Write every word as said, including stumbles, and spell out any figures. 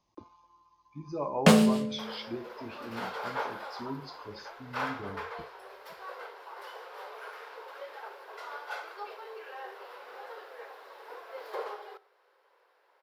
Dieser Aufwand schlägt sich in Transaktionskosten nieder.